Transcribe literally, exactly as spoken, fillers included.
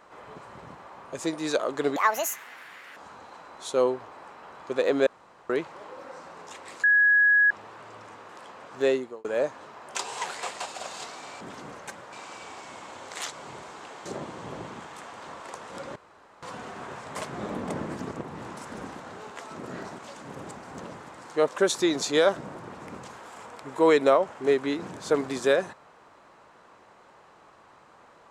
I think these are going to be houses. So, with the inventory, there you go there. You have Christine's here. You go in now, maybe somebody's there.